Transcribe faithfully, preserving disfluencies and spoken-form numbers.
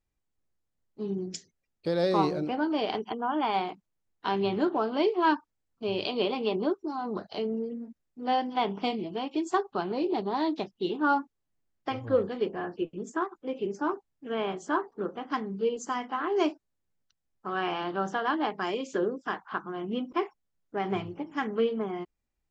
Ừm. Cái đấy thì Còn anh cái vấn đề anh anh nói là, à, nhà nước quản lý ha, thì em nghĩ là nhà nước, ơ, m em nên làm thêm những cái chính sách quản lý mà nó chặt chẽ hơn, đúng tăng rồi. cường cái việc, ờ, kiểm soát đi kiểm soát, rà soát được các hành vi sai trái đi. Hoặc là rồi sau đó là phải xử phạt thật là nghiêm khắc và nặng Ừm. các hành vi mà